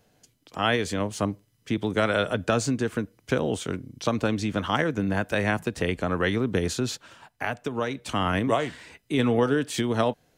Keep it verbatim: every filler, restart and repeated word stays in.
high as, you know, some people got a, a dozen different pills, or sometimes even higher than that, they have to take on a regular basis at the right time, right, in order to help